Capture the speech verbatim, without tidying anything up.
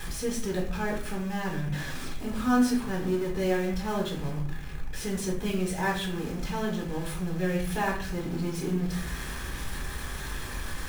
existed apart from matter, and consequently that they are intelligible, since a thing is actually intelligible from the very fact that it is in